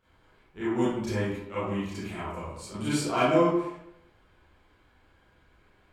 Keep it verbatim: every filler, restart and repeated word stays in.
it wouldn't take a week to count those. I'm just, I know